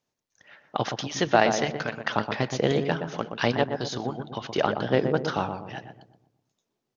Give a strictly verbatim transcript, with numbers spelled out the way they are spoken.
Auf diese Weise können Krankheitserreger von einer Person auf die andere übertragen werden.